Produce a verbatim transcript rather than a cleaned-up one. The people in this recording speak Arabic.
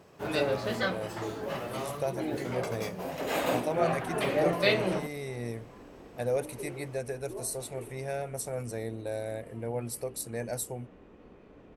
بتاعتك وقيمتها ايه. فطبعا اكيد تقدر في ادوات كتير جدا تقدر تستثمر فيها، مثلا زي ال- اللي هو الستوكس اللي هي الاسهم.